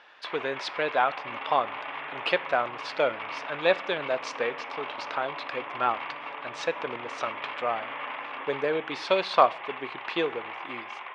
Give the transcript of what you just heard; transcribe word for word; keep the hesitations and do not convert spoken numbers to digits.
were then spread out in the pond and kept down with stones, and left there in that state till it was time to take them out and set them in the sun to dry, when they would be so soft that we could peel them with ease.